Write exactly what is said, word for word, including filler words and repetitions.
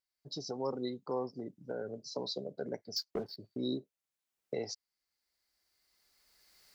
Manches, somos ricos, literalmente somos un hotel que es super fifí. Es,